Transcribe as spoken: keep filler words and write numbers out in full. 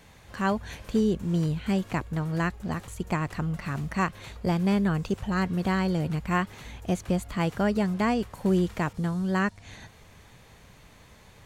เขาที่มีให้กับน้องลักลักษิกาคำขำค่ะและแน่นอนที่พลาดไม่ได้เลยนะคะ เอส บี เอส ไทยก็ยังได้คุยกับน้องลัก